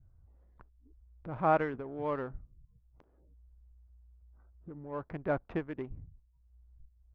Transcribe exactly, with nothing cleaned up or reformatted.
The hotter the water, the more conductivity.